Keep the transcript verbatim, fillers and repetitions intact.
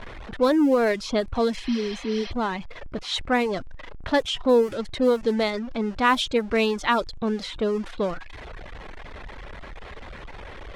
One word said Polyphemus in reply, but sprang up, clutched hold of two of the men, and dashed their brains out on the stone floor.